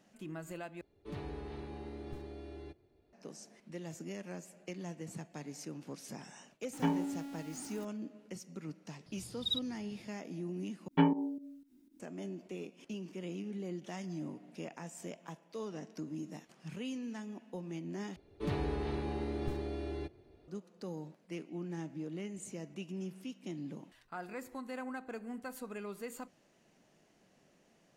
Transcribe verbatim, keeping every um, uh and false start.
víctimas de la violencia. De las guerras es la desaparición forzada. Esa desaparición es brutal. Y sos una hija y un hijo. Exactamente increíble el daño que hace a toda tu vida. Rindan homenaje. Producto de una violencia, dignifíquenlo. Al responder a una pregunta sobre los desaparecidos,